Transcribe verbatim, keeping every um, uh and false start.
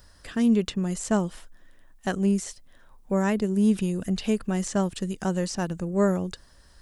kinder to myself, at least, were I to leave you and take myself to the other side of the world.